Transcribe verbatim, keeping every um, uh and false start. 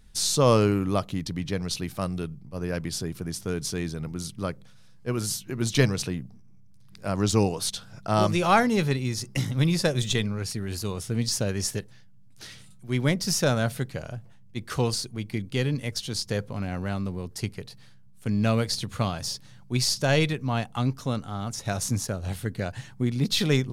so lucky to be generously funded by the A B C for this third season. It was like, it was it was generously uh, resourced. Um, well, the irony of it is, when you say it was generously resourced, let me just say this, that we went to South Africa because we could get an extra step on our Around the World ticket for no extra price. We stayed at my uncle and aunt's house in South Africa. We literally